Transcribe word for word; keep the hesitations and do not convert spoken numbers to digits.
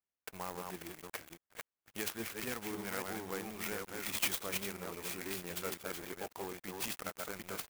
мало доверия. Если в Первую мировую войну жертвы из числа мирного населения составили около пяти процентов